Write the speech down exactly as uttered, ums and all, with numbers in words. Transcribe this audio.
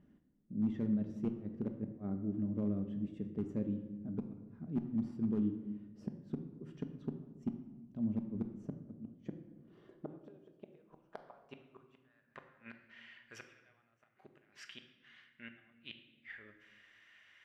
Michelle Mercier, która grała główną rolę oczywiście w tej serii, była jednym z symboli seksu w Czechosłowacji. To można powiedzieć z całą pewnością. No, przede wszystkim wierchuszka partii zasiadała na zamku praskim. No i